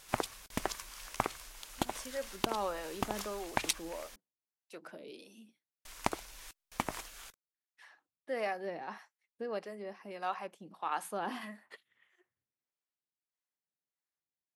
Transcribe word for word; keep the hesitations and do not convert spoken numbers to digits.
其实不到哎，我一般都五十多就可以。对呀，对呀，所以我真觉得海底捞还挺划算。